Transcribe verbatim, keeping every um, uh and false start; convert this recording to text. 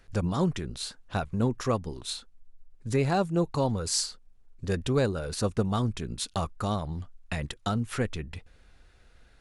The mountains have no troubles. They have no commerce. The dwellers of the mountains are calm and unfretted.